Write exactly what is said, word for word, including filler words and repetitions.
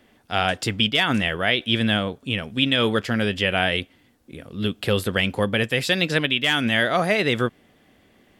uh, to be down there, right? Even though, you know, we know Return of the Jedi, you know, Luke kills the Rancor, but if they're sending somebody down there, oh, hey, they've re-